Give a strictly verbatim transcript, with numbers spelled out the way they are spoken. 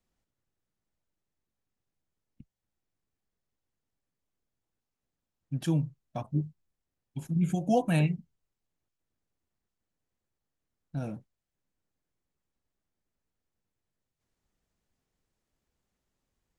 Miền Trung và Phú, Phú, đi Phú Quốc này. Ờ.